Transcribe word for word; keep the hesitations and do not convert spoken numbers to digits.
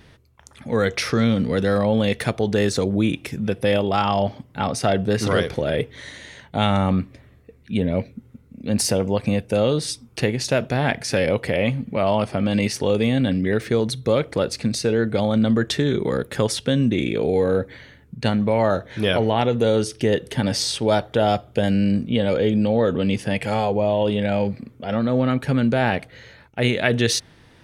or a Troon, where there are only a couple days a week that they allow outside visitor right. play. Um, you know, instead of looking at those, take a step back. Say, okay, well, if I'm in East Lothian and Muirfield's booked, let's consider Gullin number two or Kilspindie or Dunbar. Yeah. A lot of those get kind of swept up and, you know, ignored when you think, oh, well, you know, I don't know when I'm coming back. I, I just...